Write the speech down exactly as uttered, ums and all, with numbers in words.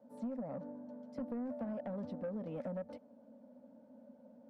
Zero. To verify eligibility and obtain